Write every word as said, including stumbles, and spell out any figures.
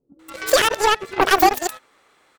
Wir haben hier und ein wenig